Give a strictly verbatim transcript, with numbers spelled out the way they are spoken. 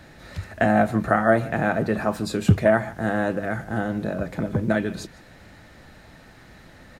Uh, from Priory, uh, I did health and social care uh, there, and uh, that kind of ignited us.